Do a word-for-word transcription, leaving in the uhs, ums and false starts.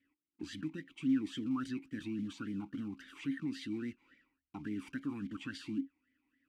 Zbytek činil soumaři, kteří museli napnout všechny síly, aby v takovém počasí